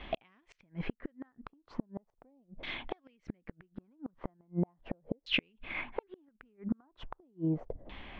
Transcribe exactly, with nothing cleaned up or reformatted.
They asked him if he could not teach them this spring, at least make a beginning with them in natural history, and he appeared much pleased.